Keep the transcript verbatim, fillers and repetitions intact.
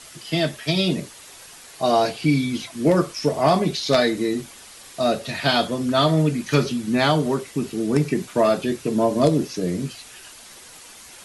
campaigning. Uh, he's worked for, I'm excited uh, to have him, not only because he now works with the Lincoln Project, among other things,